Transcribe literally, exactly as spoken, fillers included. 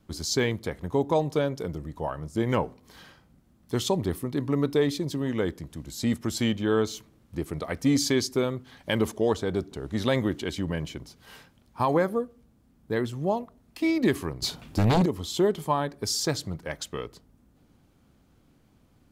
with the same technical content and the requirements they know. There's some different implementations relating to the sieve procedures, different I T system, and of course the Turkish language, as you mentioned. However, there is one key difference: the need of a certified assessment expert.